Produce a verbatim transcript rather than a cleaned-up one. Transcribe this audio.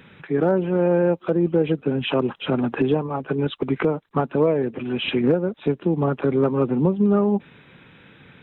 انفراج قريبه جدا ان شاء الله ان شاء الله. ديجا معناتها الناس كلها معناتها واعيه بالشيء هذا، سيرتو معناتها الامراض المزمنه.